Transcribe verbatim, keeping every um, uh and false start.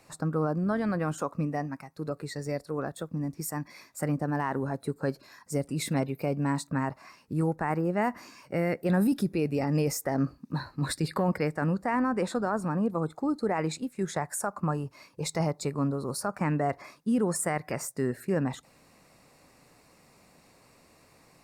Tudtam rólad nagyon-nagyon sok mindent, meg hát tudok is azért rólad sok mindent, hiszen szerintem elárulhatjuk, hogy azért ismerjük egymást már jó pár éve. Én a Wikipédián néztem most így konkrétan utánad, és oda az van írva, hogy kulturális ifjúság szakmai és tehetséggondozó szakember, író, szerkesztő, filmes